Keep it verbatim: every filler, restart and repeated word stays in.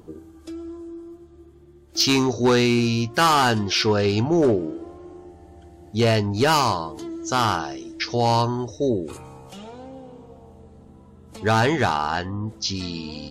清辉淡水暮，艳阳在窗户。冉冉几